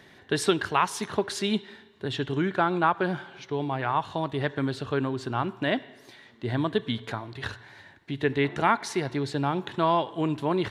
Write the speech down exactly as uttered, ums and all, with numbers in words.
Das war so ein Klassiker. Da ist ein Dreigang neben, Sturm Ayako, die hätten wir auseinandernehmen können. Die haben wir dabei gehabt. Und ich bin dann dort dran, habe die auseinandergenommen. Und als ich